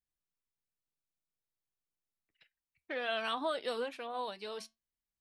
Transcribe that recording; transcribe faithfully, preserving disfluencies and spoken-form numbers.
是，然后有的时候我就